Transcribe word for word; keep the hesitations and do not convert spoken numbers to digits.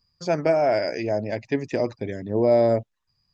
مثلا بقى يعني اكتيفيتي اكتر، يعني هو